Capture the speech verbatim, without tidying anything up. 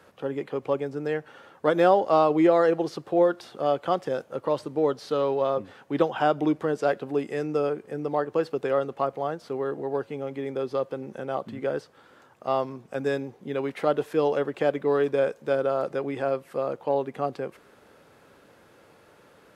try to get code plugins in there. Right now, uh, we are able to support uh, content across the board. So uh, mm. we don't have blueprints actively in the in the marketplace, but they are in the pipeline. So we're we're working on getting those up and, and out mm. to you guys. Um, and then you know we've tried to fill every category that that uh, that we have uh, quality content.